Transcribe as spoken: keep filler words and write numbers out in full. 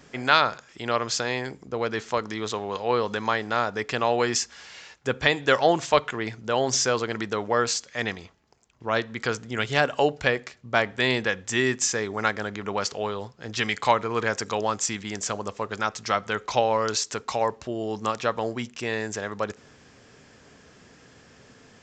not. You know what I'm saying? The way they fuck the U S over with oil, they might not. They can always depend. Their own fuckery, their own sales are going to be their worst enemy, right? Because, you know, he had OPEC back then that did say we're not going to give the West oil. And Jimmy Carter literally had to go on T V and tell motherfuckers not to drive their cars, to carpool, not drive on weekends, and everybody